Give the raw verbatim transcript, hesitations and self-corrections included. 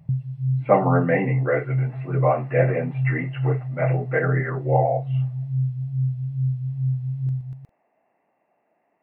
Some remaining residents live on dead-end streets with metal barrier walls.